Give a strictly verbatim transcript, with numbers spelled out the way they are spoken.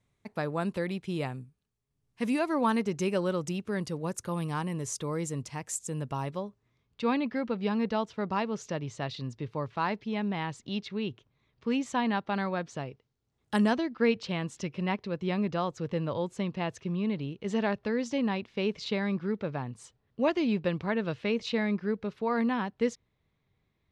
by one thirty p m Have you ever wanted to dig a little deeper into what's going on in the stories and texts in the Bible? Join a group of young adults for Bible study sessions before five p m Mass each week. Please sign up on our website. Another great chance to connect with young adults within the Old Saint Pat's community is at our Thursday night faith sharing group events. Whether you've been part of a faith sharing group before or not, this